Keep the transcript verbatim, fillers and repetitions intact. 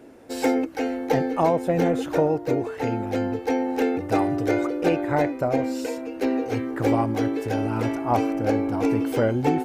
En als wij naar school toe gingen, dan droeg ik haar tas. Ik kwam er te laat achter dat ik verliefd